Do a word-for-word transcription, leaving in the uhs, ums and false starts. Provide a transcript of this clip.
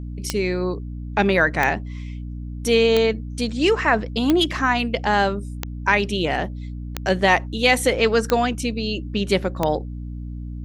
to America, did did you have any kind of idea that yes, it was going to be be difficult,